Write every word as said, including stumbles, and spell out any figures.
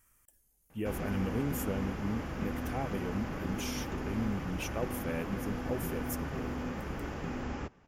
Die auf einem ringförmigen Nektarium entspringenden Staubfäden sind aufwärts gebogen.